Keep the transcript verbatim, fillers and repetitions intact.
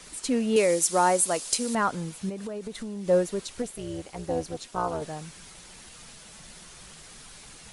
Two years rise like two mountains midway between those which precede and those which follow them.